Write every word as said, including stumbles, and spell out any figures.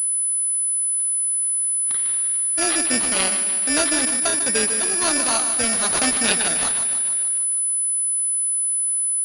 As you can see, the measurement is supposed to be somewhere around about three and a half centimetres.